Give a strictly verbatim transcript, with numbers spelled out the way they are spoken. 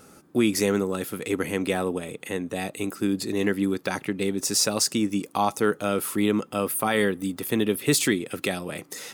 We examine the life of Abraham Galloway, and that includes an interview with Doctor David Cieślski, the author of Freedom of Fire, the definitive history of Galloway.